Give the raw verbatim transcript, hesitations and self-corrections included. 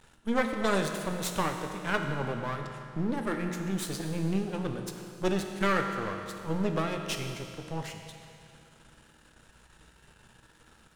We recognized from the start that the abnormal mind never introduces any new elements, but is characterized only by a change of proportions.